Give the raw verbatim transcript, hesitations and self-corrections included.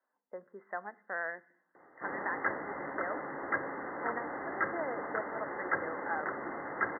Thank you so much for coming back to season two. And I just wanted to give a little preview of